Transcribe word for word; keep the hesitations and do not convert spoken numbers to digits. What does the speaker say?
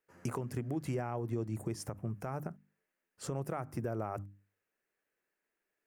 I contributi audio di questa puntata sono tratti dalla